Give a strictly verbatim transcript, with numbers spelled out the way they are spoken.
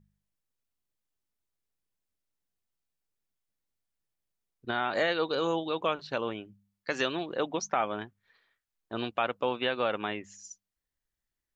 Ah, é, eu, eu, eu gosto de Halloween. Quer dizer, eu não, eu gostava, né? Eu não paro pra ouvir agora, mas